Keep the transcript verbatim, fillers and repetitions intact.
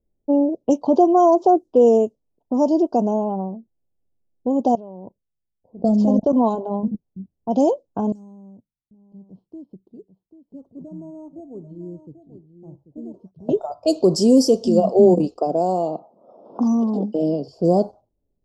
え、え子供あさって触れるかな？どうだろう。それ子供、とも、あの、あれあの、えっと、指定席指定いや、子席かな？供はほぼ自由席。あ、ほぼなんか結構自由席が多いから、ああー、えー座っ